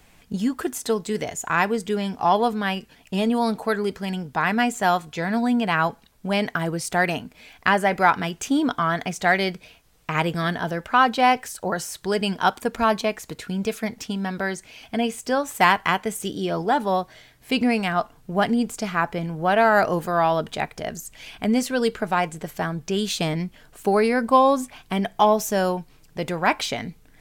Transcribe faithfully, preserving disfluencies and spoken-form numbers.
You could still do this. I was doing all of my annual and quarterly planning by myself, journaling it out when I was starting. As I brought my team on, I started adding on other projects or splitting up the projects between different team members. And I still sat at the C E O level figuring out what needs to happen, what are our overall objectives. And this really provides the foundation for your goals and also the direction.